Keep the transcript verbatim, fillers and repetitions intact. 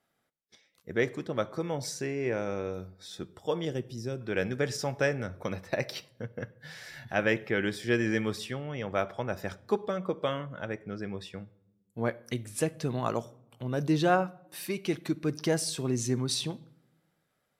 Eh ben écoute, on va commencer euh, ce premier épisode de la nouvelle centaine qu'on attaque avec euh, le sujet des émotions et on va apprendre à faire copain-copain avec nos émotions. Ouais, exactement. Alors, on a déjà fait quelques podcasts sur les émotions.